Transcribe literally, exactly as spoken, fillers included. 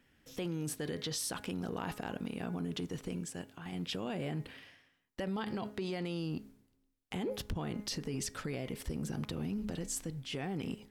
things that are just sucking the life out of me. I want to do the things that I enjoy. And there might not be any end point to these creative things I'm doing, but it's the journey